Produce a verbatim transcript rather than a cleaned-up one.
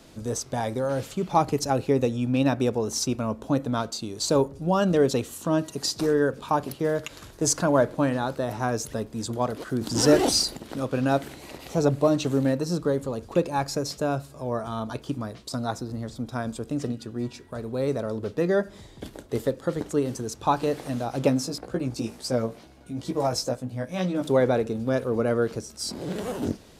this bag, there are a few pockets out here that you may not be able to see, but I'll point them out to you. So one, there is a front exterior pocket here. This is kind of where I pointed out that it has like these waterproof zips. You can open it up. It has a bunch of room in it. This is great for like quick access stuff, or um, I keep my sunglasses in here sometimes, or things I need to reach right away that are a little bit bigger. They fit perfectly into this pocket, and uh, again, this is pretty deep, so you can keep a lot of stuff in here, and you don't have to worry about it getting wet or whatever, because it's